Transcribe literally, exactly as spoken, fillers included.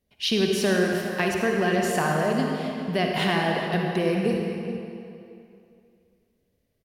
She would serve iceberg lettuce salad that had a big